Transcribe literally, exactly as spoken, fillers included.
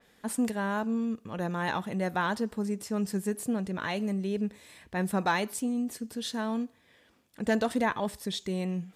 Massengraben oder mal auch in der Warteposition zu sitzen und dem eigenen Leben beim Vorbeiziehen zuzuschauen und dann doch wieder aufzustehen